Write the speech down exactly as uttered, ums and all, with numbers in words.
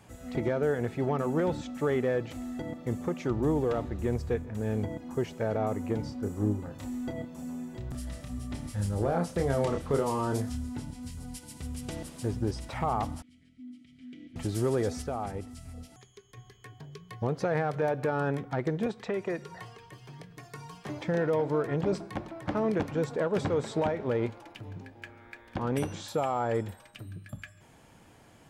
together, and if you want a real straight edge, you can put your ruler up against it and then push that out against the ruler. And the last thing I want to put on is this top, which is really a side. Once I have that done, I can just take it, turn it over, and just pound it just ever so slightly on each side